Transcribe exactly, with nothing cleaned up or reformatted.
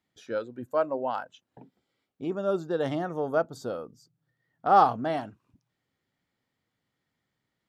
shows will be fun to watch. Even those who did a handful of episodes. Oh, man.